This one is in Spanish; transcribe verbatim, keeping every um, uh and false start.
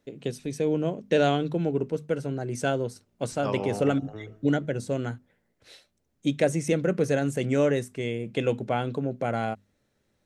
que que es F I C uno, te daban como grupos personalizados, o sea, de que Oh, solamente una persona. Y casi siempre pues eran señores que, que lo ocupaban como para